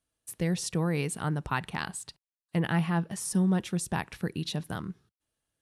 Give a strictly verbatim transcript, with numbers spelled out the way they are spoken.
their stories on the podcast, and I have so much respect for each of them.